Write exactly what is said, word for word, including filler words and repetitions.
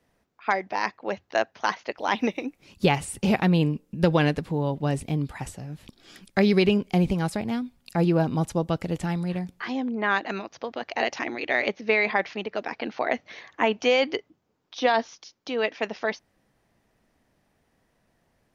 hardback with the plastic lining. Yes. I mean, the one at the pool was impressive. Are you reading anything else right now? Are you a multiple book at a time reader? I am not a multiple book at a time reader. It's very hard for me to go back and forth. I did just do it for the first